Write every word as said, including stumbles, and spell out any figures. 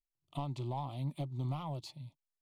underlying abnormality.